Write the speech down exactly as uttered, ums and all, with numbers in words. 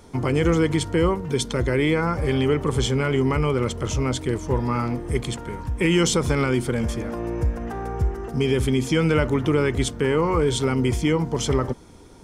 Compañeros de X P O, destacaría el nivel profesional y humano de las personas que forman X P O. Ellos hacen la diferencia. Mi definición de la cultura de X P O es la ambición por ser la